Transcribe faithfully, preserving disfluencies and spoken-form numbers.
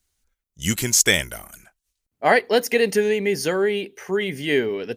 you can stand on. All right, let's get into the Missouri preview. The